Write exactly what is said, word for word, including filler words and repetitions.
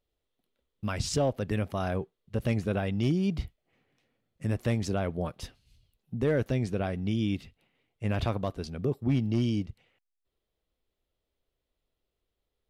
myself identify the things that I need and the things that I want. There are things that I need, and I talk about this in the book. We need